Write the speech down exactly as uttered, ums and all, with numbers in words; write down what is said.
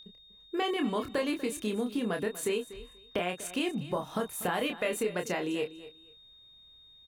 میں نے مختلف اسکیموں کی مدد سے ٹیکس کے بہت سارے پیسے بچا لیے۔